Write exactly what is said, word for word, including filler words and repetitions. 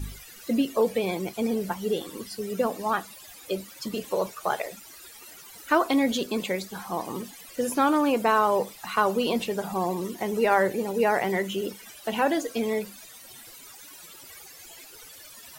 to be open and inviting, so you don't want it to be full of clutter. How energy enters the home, because it's not only about how we enter the home, and we are, you know, we are energy, but how does energy